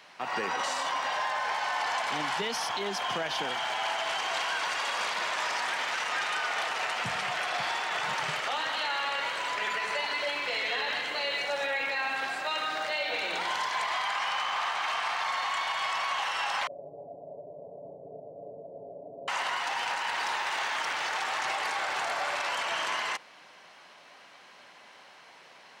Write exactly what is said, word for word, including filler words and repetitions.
Davis. And this is pressure. Representing the United States of America, Scott Davis.